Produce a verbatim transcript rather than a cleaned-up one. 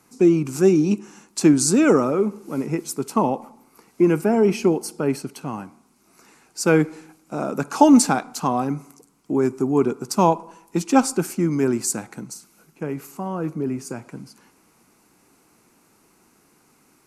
speed v to zero when it hits the top in a very short space of time. So uh, the contact time with the wood at the top is just a few milliseconds, okay, five milliseconds.